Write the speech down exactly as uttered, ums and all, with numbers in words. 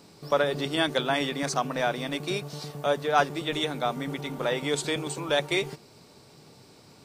पर अजिहियां गल्लां जिहड़ियां सामने आ रही ने कि अज की जिहड़ी हंगामी मीटिंग बुलाई गई उस दिन उसनूं लैके